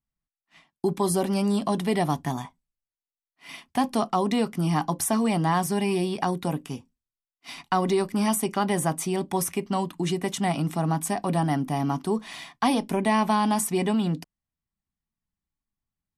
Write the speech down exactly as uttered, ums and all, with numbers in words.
Upozornění od vydavatele. Tato audiokniha obsahuje názory její autorky. Audiokniha si klade za cíl poskytnout užitečné informace o daném tématu a je prodávána s vědomím